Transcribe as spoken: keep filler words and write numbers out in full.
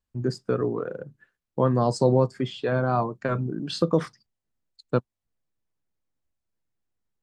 جانجستر و... وان عصابات في الشارع، وكان مش ثقافتي.